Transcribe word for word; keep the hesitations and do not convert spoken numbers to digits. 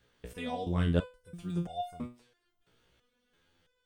if they all lined up and threw the ball from